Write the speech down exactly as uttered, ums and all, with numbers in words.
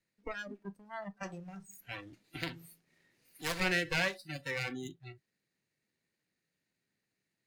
であることがわかります。はい。ヨハネ第一の手紙。